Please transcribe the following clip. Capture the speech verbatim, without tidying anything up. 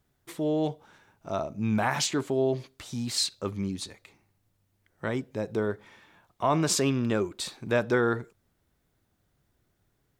full, uh, masterful piece of music, right? That they're on the same note, that they're